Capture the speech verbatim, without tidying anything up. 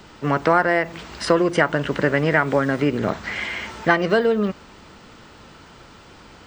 Următoare, soluția pentru prevenirea îmbolnăvirilor. La nivelul